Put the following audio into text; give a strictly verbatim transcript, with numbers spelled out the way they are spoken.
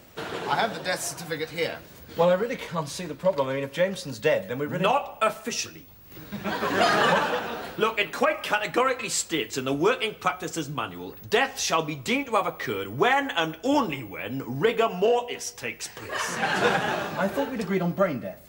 I have the death certificate here. Well, I really can't see the problem. I mean, if Jameson's dead, then we really... Not officially. Look, it quite categorically states in the Working Practices Manual, death shall be deemed to have occurred when and only when rigor mortis takes place. I thought we'd agreed on brain death.